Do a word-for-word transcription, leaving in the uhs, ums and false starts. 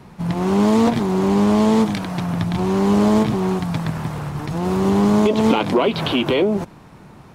Into flat right, keep in.